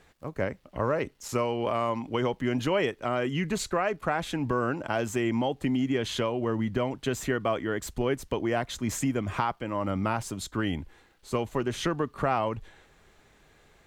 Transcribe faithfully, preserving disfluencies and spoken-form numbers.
Okay. All right. So um, we hope you enjoy it. Uh, you describe Crash and Burn as a multimedia show where we don't just hear about your exploits, but we actually see them happen on a massive screen. So for the Sherbrooke crowd,